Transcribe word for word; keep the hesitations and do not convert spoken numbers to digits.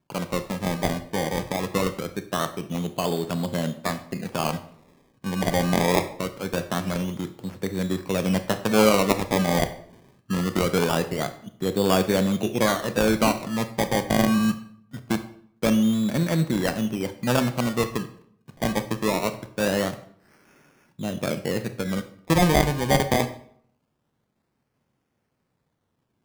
semmoiseen Vancouverissa, eli se oli tietysti taas niinku paluu semmoiseen tanssimisaan Madonnalla. Oikeastaan kun se teki sen diskolevin, että tässä voi olla vähän samalla niinku tietynlaisia, tietynlaisia niinku uraeteitä, mutta sitten en, en tiedä, en tiedä. Molemmathan on tietysti fantastisia artisteja ja näin päin pois sitten. Kuten